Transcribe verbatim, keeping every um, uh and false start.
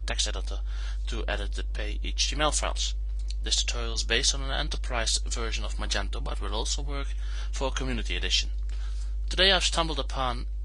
text editor to edit the Pay H T M L files. This tutorial is based on an enterprise version of Magento, but will also work for a community edition. Today I've stumbled upon